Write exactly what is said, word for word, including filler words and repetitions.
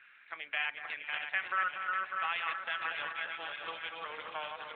coming back in September. By December, the festival COVID protocol